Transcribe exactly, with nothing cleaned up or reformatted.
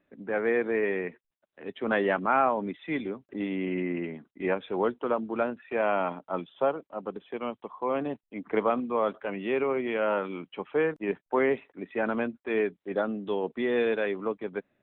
de haber eh, hecho una llamada a domicilio y, y hace vuelto la ambulancia al S A R, aparecieron estos jóvenes increpando al camillero y al chofer y después livianamente tirando piedra y bloques de